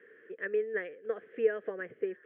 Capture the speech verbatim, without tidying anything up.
I mean like not fear for my safety